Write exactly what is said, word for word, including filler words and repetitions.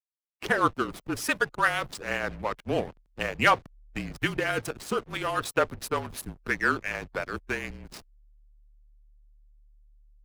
character-specific crafts, and much more. And yup, these doodads certainly are stepping stones to bigger and better things.